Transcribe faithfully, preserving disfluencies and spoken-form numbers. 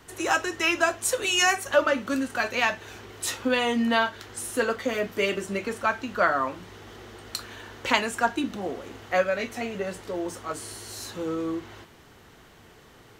The other day, that twins, oh my goodness guys, they have twin silicone babies. Nick's got the girl, Penna's got the boy, and when I tell you this, those are so